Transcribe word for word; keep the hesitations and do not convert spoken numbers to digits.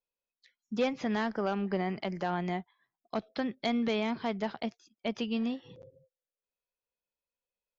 диэн санаа кылам гынан элдэҕинэ, оттон эн бэйэҥ хайдах этигиний